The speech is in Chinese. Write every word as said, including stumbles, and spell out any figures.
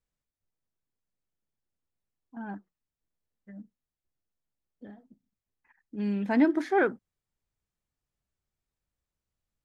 嗯，对对，嗯，反正不是，